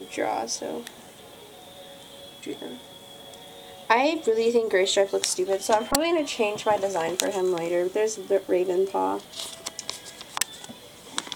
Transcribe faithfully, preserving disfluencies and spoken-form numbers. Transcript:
draw, so drew them. I really think Graystripe looks stupid, so I'm probably going to change my design for him later. There's the Ravenpaw.